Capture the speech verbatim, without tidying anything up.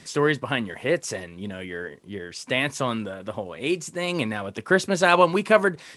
stories behind your hits and, you know, your your stance on the, the whole AIDS thing. And now with the Christmas album, we covered